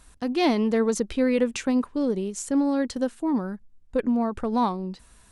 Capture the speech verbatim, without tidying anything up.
Again, there was a period of tranquility similar to the former, but more prolonged.